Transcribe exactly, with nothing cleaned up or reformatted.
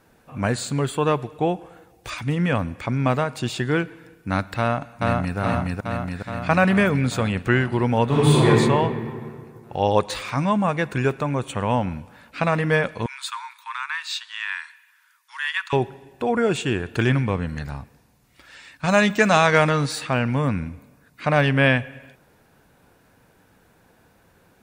말씀을 쏟아붓고 밤이면 밤마다 지식을 나타냅니다. 하나님의 음성이 불구름 어둠 속에서 어, 장엄하게 들렸던 것처럼 하나님의 음성은 고난의 시기에 우리에게 더욱 또렷이 들리는 법입니다. 하나님께 나아가는 삶은 하나님의